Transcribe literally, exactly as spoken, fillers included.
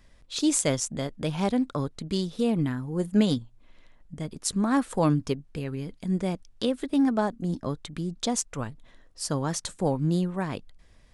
She says that they hadn't ought to be here now with me, that it's my formative period and that everything about me ought to be just right so as to form me right.